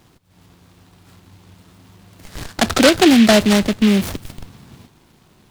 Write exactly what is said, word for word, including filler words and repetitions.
Открой календарь на этот месяц.